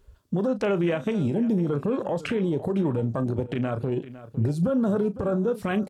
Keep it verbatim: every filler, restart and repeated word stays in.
முதல் தடவையாக இரண்டு வீரர்கள் ஆஸ்திரேலிய கொடியுடன் பங்கு பெற்றினார்கள். பிரிஸ்பேன் நகரில் பிறந்த பிராங்க்